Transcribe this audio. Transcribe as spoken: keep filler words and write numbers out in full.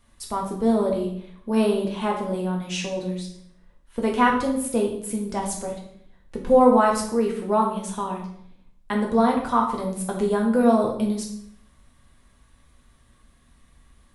Responsibility weighed heavily on his shoulders, for the captain's state seemed desperate, the poor wife's grief wrung his heart, and the blind confidence of the young girl in his